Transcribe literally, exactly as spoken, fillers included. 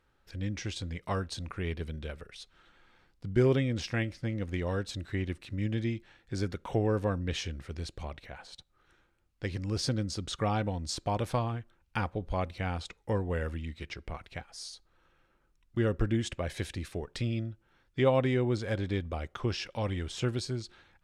with an interest in the arts and creative endeavors. The building and strengthening of the arts and creative community is at the core of our mission for this podcast. They can listen and subscribe on Spotify, Apple Podcast, or wherever you get your podcasts. We are produced by fifty fourteen. The audio was edited by Kush Audio Services,